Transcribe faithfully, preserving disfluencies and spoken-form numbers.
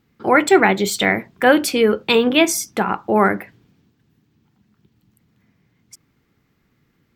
or to register, go to angus dot org.